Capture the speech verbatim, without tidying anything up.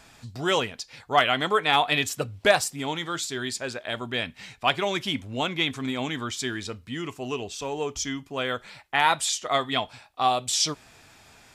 Brilliant. Right, I remember it now, and it's the best the Oniverse series has ever been. If I could only keep one game from the Oniverse series, a beautiful little solo two-player, abstract, uh, you know, uh,